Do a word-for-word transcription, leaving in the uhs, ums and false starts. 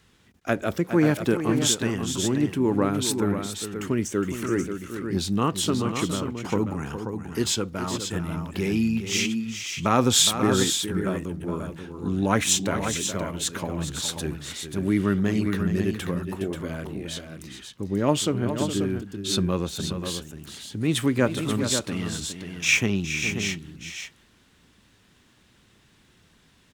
I, I think we have to understand going into Arise twenty thirty-three is not so much about a program. It's about an engaged, by the Spirit, by the Word, lifestyle that God is calling us to. And we remain committed to our core values. But we also have to do some other things. It means we got to understand change.